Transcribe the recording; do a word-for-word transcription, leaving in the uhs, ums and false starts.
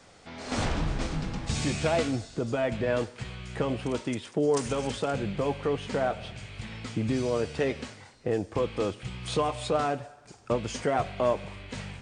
To tighten the bag down, comes with these four double-sided Velcro straps. You do want to take and put the soft side of the strap up